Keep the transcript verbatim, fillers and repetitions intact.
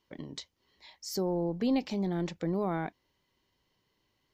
important. So being a Kenyan entrepreneur,